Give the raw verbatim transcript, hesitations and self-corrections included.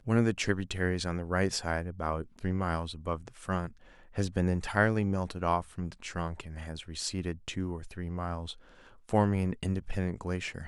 One of the tributaries on the right side, about three miles above the front, has been entirely melted off from the trunk and has receded two or three miles, forming an independent glacier.